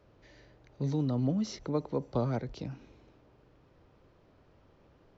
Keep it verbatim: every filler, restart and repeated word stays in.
луномосик в аквапарке